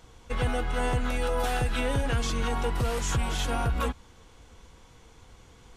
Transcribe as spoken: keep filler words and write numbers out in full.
In a brand new wagon, now she hit the grocery shop.